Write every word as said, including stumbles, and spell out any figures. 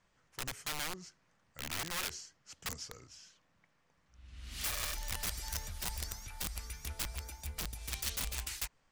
for the fellows and the U S sponsors.